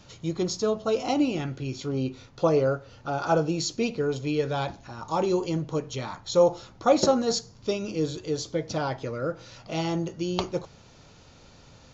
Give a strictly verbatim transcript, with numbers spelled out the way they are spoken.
You can still play any M P three player uh, out of these speakers via that uh, audio input jack. So price on this thing is is spectacular, and the the